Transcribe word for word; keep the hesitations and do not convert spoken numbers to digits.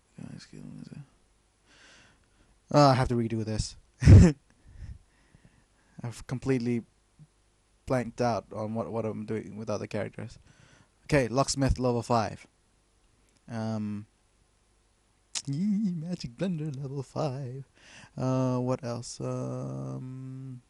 Uh, I have to redo this. I've completely blanked out on what what I'm doing with other characters. Okay, Locksmith level five. Um, yee, Magic Blender level five. Uh, what else? Um,